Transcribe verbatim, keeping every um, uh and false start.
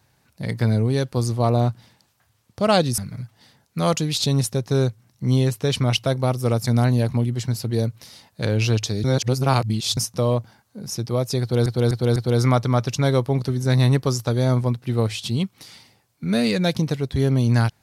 generuje, pozwala poradzić samym. No oczywiście niestety nie jesteśmy aż tak bardzo racjonalni, jak moglibyśmy sobie życzyć. Zrobić to sytuacje, które, które, które, które z matematycznego punktu widzenia nie pozostawiają wątpliwości. My jednak interpretujemy inaczej.